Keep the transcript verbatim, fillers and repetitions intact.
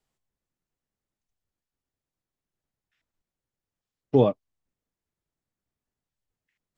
Pô,